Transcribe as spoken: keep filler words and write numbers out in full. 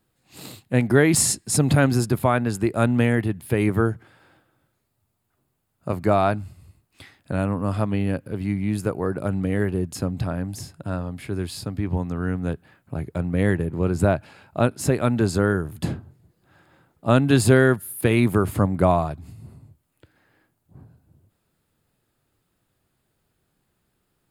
And grace sometimes is defined as the unmerited favor of God. And I don't know how many of you use that word unmerited sometimes. Um, I'm sure there's some people in the room that are like, unmerited, what is that? Uh, say undeserved. Undeserved favor from God.